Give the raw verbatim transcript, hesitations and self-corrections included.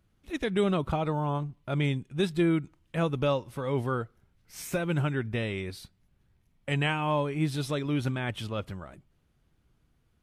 You think they're doing Okada wrong? I mean, this dude held the belt for over seven hundred days, and now he's just like losing matches left and right.